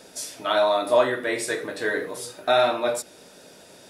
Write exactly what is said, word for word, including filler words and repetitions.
nylons, all your basic materials. Um, let's